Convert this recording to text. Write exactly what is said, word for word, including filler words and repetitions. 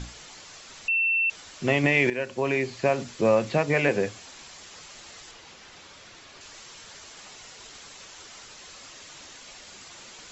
नहीं नहीं, विराट कोहली इस साल अच्छा खेले थे।